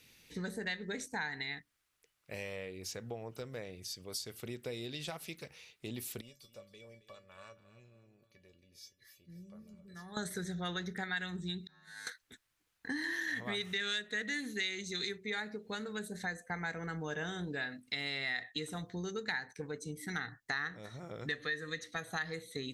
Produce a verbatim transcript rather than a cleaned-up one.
Que você deve gostar, né? É, esse é bom também. Se você frita ele, já fica. Ele frito também, ou empanado. Hum, que delícia que fica Hum, empanado assim. Nossa, você falou de camarãozinho. Me Ah, deu até desejo. E o pior é que quando você faz o camarão na moranga, é... isso é um pulo do gato que eu vou te ensinar, tá? aham. Depois eu vou te passar a receita.